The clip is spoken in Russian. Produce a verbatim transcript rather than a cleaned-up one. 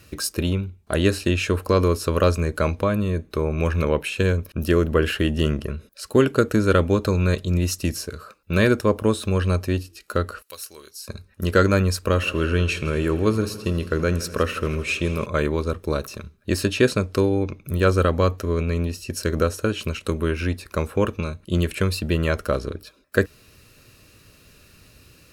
экстрим. А если еще вкладываться в разные компании, то можно вообще делать большие деньги. Сколько ты заработал на инвестициях? На этот вопрос можно ответить как в пословице. Никогда не спрашивай женщину о ее возрасте, никогда не спрашивай мужчину о его зарплате. Если честно, то я зарабатываю на инвестициях достаточно, чтобы жить комфортно и ни в чем себе не отказывать. Как